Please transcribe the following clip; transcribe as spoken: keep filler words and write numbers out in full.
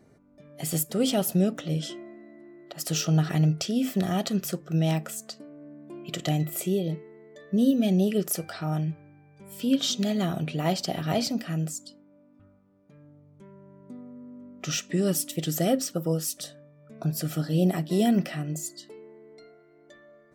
Es ist durchaus möglich, dass du schon nach einem tiefen Atemzug bemerkst, wie du dein Ziel, nie mehr Nägel zu kauen, viel schneller und leichter erreichen kannst. Du spürst, wie du selbstbewusst und souverän agieren kannst.